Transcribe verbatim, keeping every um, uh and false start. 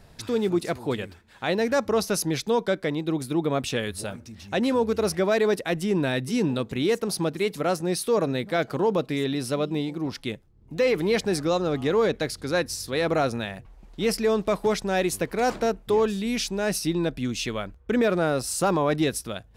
что-нибудь обходят. А иногда просто смешно, как они друг с другом общаются. Они могут разговаривать один на один, но при этом смотреть в разные стороны, как роботы или заводные игрушки. Да и внешность главного героя, так сказать, своеобразная. Если он похож на аристократа, то лишь на сильно пьющего. Примерно с самого детства.